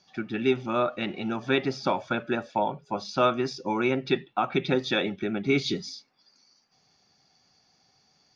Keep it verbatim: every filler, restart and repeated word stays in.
to deliver an innovative software platform for service-oriented architecture implementations.